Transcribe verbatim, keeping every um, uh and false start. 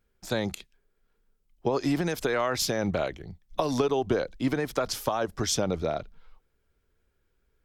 think, well, even if they are sandbagging a little bit, even if that's five percent of that,